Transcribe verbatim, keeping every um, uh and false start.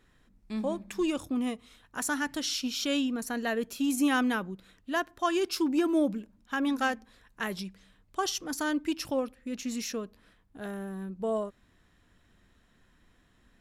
خب توی خونه اصلا حتی شیشه‌ای مثلا لبه تیزی هم نبود، لب پایه چوبی مبل، همینقدر عجیب. پاش مثلا پیچ خورد، یه چیزی شد، با